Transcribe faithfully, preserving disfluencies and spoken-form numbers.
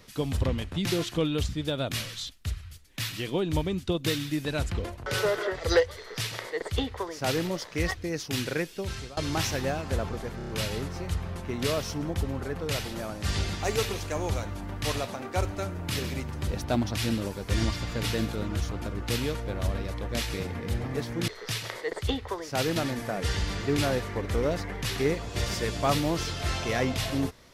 comprometidos con los ciudadanos. Llegó el momento del liderazgo. Sabemos que este es un reto que va más allá de la propia figura de Elche, que yo asumo como un reto de la Comunidad Valenciana. Hay otros que abogan por la pancarta y el grito. Estamos haciendo lo que tenemos que hacer dentro de nuestro territorio, pero ahora ya toca que eh, es fundamental saber lamentar de una vez por todas que sepamos que hay un